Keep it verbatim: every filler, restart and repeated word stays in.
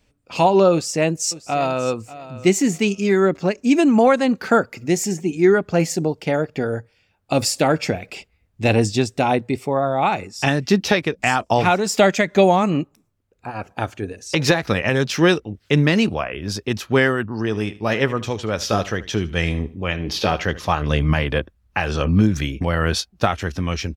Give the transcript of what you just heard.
hollow sense of this is the irrepla- even more than Kirk, this is the irreplaceable character of Star Trek that has just died before our eyes. And it did take it out of... How does Star Trek go on af- after this? Exactly. And it's really, in many ways, it's where it really, like everyone talks about Star Trek two being when Star Trek finally made it as a movie, whereas Star Trek The Motion